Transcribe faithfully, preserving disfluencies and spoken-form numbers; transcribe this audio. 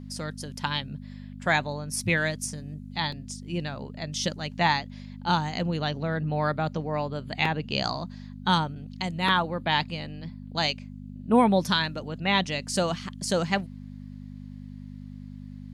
sorts of time travel and spirits and, and you know, and shit like that. Uh, and we, like, learned more about the world of Abigail. Um, and now we're back in, like, normal time, but with magic. So, so have